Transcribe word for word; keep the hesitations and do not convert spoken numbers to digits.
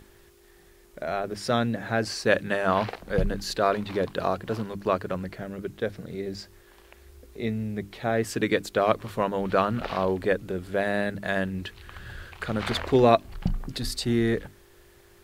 Uh, the sun has set now and it's starting to get dark. It doesn't look like it on the camera, but it definitely is. In the case that it gets dark before I'm all done, I'll get the van and kind of just pull up just here